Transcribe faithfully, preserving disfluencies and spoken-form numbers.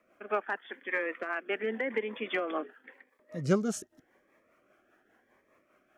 катышып жүрөбүз. Берлинде биринчи жолу. Жылдыз